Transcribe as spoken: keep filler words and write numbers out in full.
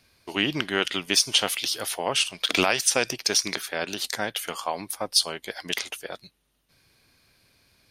Asteroidengürtel wissenschaftlich erforscht und gleichzeitig dessen Gefährlichkeit für Raumfahrzeuge ermittelt werden.